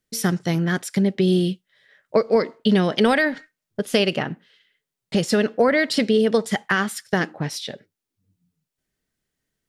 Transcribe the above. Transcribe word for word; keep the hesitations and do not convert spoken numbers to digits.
something that's going to be, or, or, you know, in order, let's say it again. Okay. So in order to be able to ask that question,